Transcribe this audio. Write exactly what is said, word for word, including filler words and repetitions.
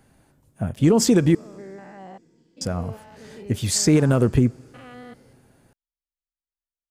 Uh, if you don't see the beauty of yourself, if you see it in other people,